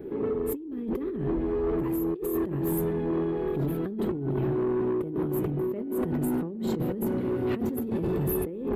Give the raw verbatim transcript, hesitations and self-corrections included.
»Sieh mal da, was ist das?« rief Antonia, denn aus dem Fenster des Raumschiffes hatte sie etwas selten